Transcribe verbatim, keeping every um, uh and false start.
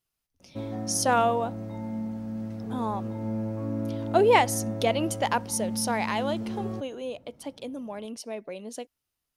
So, um, oh yes, getting to the episode. Sorry, I like completely, it's like in the morning, so my brain is like